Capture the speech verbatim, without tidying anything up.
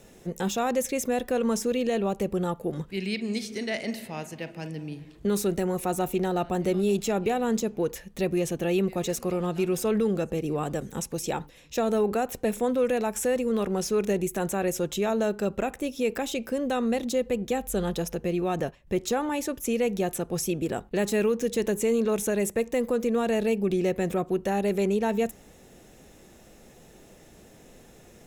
Așa a descris Merkel măsurile luate până acum. Wir leben nicht in der Endphase der Pandemie. Nu suntem în faza finală a pandemiei, ci abia la început. Trebuie să trăim cu acest coronavirus o lungă perioadă, a spus ea. Și a adăugat pe fondul relaxării unor măsuri de distanțare socială că practic e ca și când am merge pe gheață în această perioadă, pe cea mai subțire gheață posibilă. Le-a cerut cetățenilor să respecte în continuare regulile pentru a putea reveni la viață